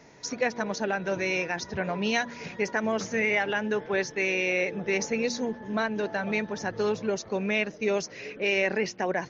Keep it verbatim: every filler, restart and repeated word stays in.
Sí que estamos hablando de gastronomía, estamos eh, hablando pues de, de seguir sumando también pues a todos los comercios, eh, restauración.